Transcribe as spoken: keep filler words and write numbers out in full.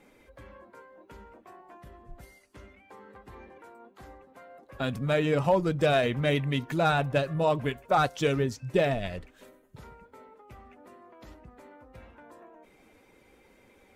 And Mayor Holiday made me glad that Margaret Thatcher is dead.